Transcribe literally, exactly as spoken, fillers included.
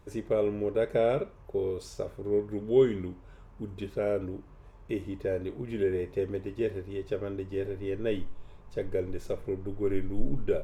municipal mo Dakar ko safrordu ɓoyndu udditandu e hitande ujunere temedde jeetati e capanɗe jeetati e nayyi caggal nde safrordu gore ndu udda